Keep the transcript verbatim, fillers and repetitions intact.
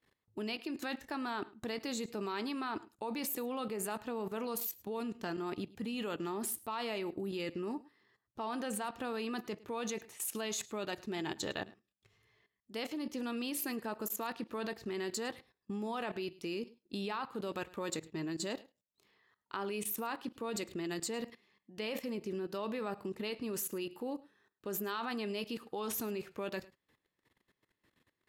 U nekim tvrtkama, pretežito manjima, obje se uloge zapravo vrlo spontano i prirodno spajaju u jednu, pa onda zapravo imate project slash product menadžere. Definitivno mislim kako svaki product manager mora biti i jako dobar project manager, ali i svaki project manager definitivno dobiva konkretniju sliku poznavanjem nekih osnovnih product